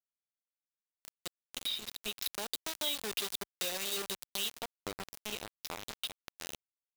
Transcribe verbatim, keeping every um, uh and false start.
She speaks multiple languages with varying degree of fluency and proficiency.